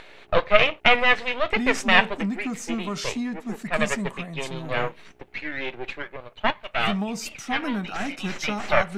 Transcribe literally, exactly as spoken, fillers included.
Okay, and as we look at this map of the Greek city-states, this is kind of at the beginning of the period which we're going to talk about. The most prominent eye catcher are